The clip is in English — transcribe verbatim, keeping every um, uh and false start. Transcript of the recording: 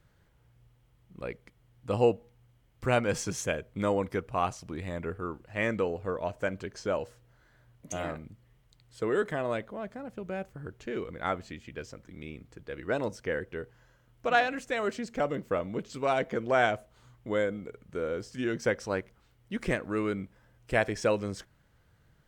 Like, the whole premise is that no one could possibly handle her handle her authentic self. Yeah. Um, so we were kind of like, well, I kind of feel bad for her too. I mean, obviously she does something mean to Debbie Reynolds' character, but I understand where she's coming from, which is why I can laugh when the studio exec's like, you can't ruin Kathy Selden's